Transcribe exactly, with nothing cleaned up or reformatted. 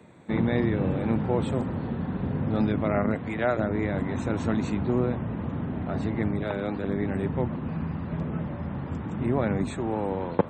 Y medio en un pozo donde para respirar había que hacer solicitudes, así que mirá de dónde le vino el hipoco. Y bueno, y subo